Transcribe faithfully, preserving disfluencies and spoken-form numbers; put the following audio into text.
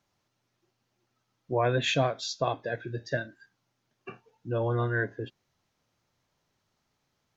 Why the shots stopped after the tenth, no one on Earth has